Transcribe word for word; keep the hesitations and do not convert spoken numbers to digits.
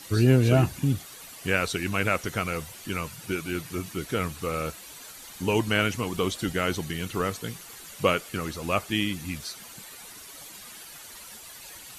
For you, so yeah. You, yeah, so you might have to kind of, you know, the the, the, the kind of uh, load management with those two guys will be interesting. But, you know, he's a lefty. He's